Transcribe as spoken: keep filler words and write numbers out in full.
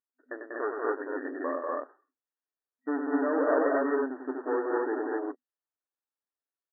and for persecuting love. There's no evidence to support this.